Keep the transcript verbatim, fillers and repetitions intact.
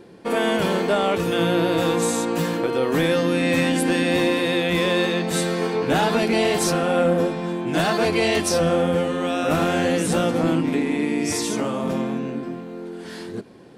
Darkness, but the railway's there yet. Navigator, navigator, rise up and be strong.